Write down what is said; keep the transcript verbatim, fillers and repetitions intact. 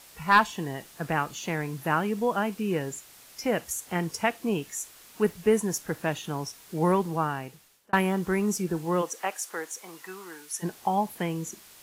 passionate about sharing valuable ideas, tips, and techniques with business professionals worldwide. Diane brings you the world's experts and gurus in all things